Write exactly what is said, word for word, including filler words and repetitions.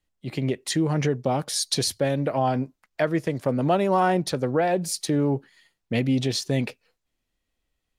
you can get two hundred bucks to spend on everything from the money line to the Reds to maybe you just think,